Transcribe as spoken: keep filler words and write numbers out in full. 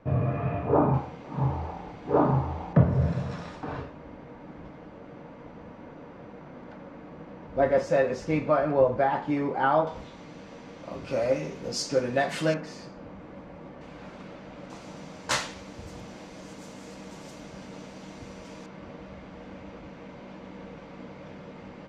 Like I said, escape button will back you out. Okay, let's go to Netflix.